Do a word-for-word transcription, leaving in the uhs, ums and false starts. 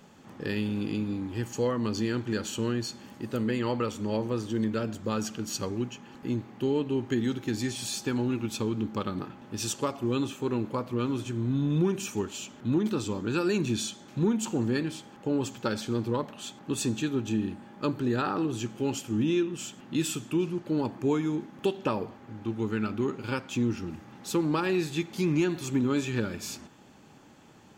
em, em reformas, em ampliações e também obras novas de unidades básicas de saúde em todo o período que existe o Sistema Único de Saúde no Paraná. Esses quatro anos foram quatro anos de muito esforço, muitas obras. Além disso, muitos convênios com hospitais filantrópicos, no sentido de ampliá-los, de construí-los, isso tudo com apoio total do governador Ratinho Júnior. São mais de quinhentos milhões de reais.